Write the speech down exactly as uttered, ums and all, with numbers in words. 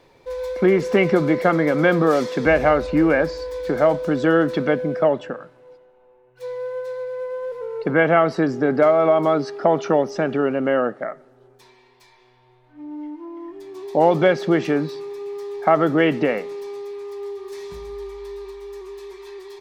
Please think of becoming a member of Tibet House U S to help preserve Tibetan culture. Tibet House is the Dalai Lama's cultural center in America. All best wishes. Have a great day.